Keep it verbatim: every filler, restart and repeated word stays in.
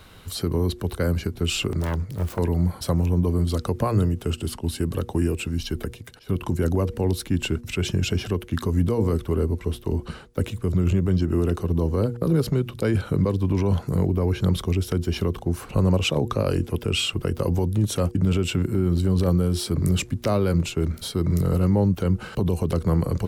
Spotkałem się też na forum samorządowym w Zakopanem i też dyskusje. Brakuje oczywiście takich środków jak Ład Polski, czy wcześniejsze środki covidowe, które po prostu takich pewno już nie będzie były rekordowe. Natomiast my tutaj bardzo dużo udało się nam skorzystać ze środków pana marszałka i to też tutaj ta obwodnica, inne rzeczy związane z szpitalem, czy z remontem. Po dochodach nam